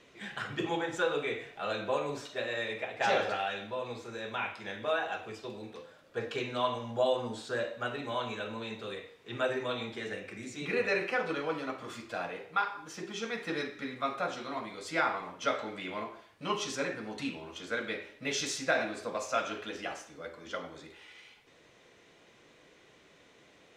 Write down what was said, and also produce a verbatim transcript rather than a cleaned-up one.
Abbiamo pensato che allora, il bonus eh, casa, certo. il bonus macchina, il bonus, a questo punto perché non un bonus matrimoni, dal momento che il matrimonio in chiesa è in crisi? Greta e Riccardo ne vogliono approfittare, ma semplicemente per, per il vantaggio economico. Si amano, già convivono, non ci sarebbe motivo, non ci sarebbe necessità di questo passaggio ecclesiastico, ecco, diciamo così.